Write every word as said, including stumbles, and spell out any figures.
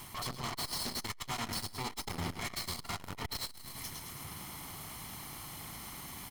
I suppose since the plans to talk to them,